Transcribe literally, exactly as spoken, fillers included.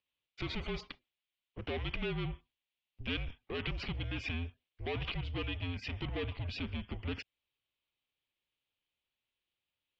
सबसे first atomic level, then atoms के मिलने से मॉलिक्यूल्स बनेंगे, सिंपल मॉलिक्यूल से भी कॉम्प्लेक्स